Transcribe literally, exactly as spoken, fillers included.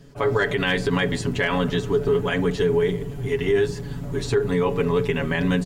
I recognize there might be some challenges with the language the way it is. We're certainly open to looking at amendments.